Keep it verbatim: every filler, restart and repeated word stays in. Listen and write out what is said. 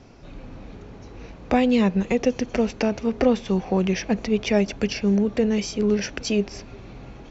понятно, это ты просто от вопроса уходишь отвечать почему ты насилуешь птиц